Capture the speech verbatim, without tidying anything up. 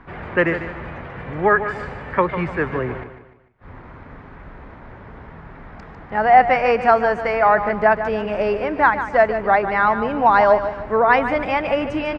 that it works cohesively. Now, the F A A tells us they are conducting an impact study right now. Meanwhile, Verizon and A T and T